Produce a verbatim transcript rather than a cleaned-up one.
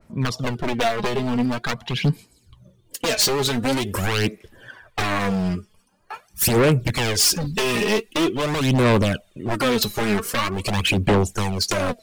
must have been pretty validating winning that competition. Yes, it was a really great um, feeling because it, it, it will let you know that regardless of where you're from, you can actually build things that